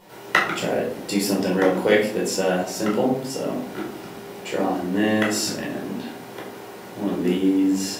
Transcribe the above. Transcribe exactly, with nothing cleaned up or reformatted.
Try to do something real quick that's uh, simple. So drawing this and one of these.